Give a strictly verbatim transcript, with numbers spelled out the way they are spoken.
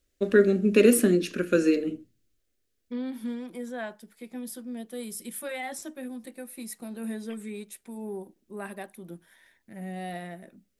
Uma pergunta interessante para fazer, né? Uhum, exato. Por que que eu me submeto a isso? E foi essa pergunta que eu fiz quando eu resolvi, tipo, largar tudo. É,